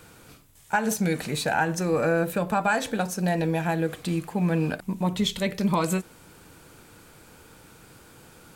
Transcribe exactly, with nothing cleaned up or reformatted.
Alles Mögliche. Also äh, für ein paar Beispiele zu nennen, wir haben die kommen mit die streckten Häuser.